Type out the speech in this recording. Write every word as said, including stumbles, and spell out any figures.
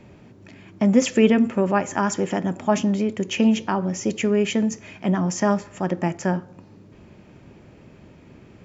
And this freedom provides us with an opportunity to change our situations and ourselves for the better.